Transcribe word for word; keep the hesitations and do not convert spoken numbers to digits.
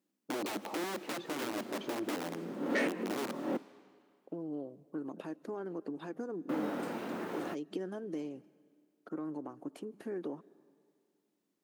어, 그래서 막 발표하는 것도 뭐 발표는 뭐 다 있기는 한데 그런 거 많고 팀플도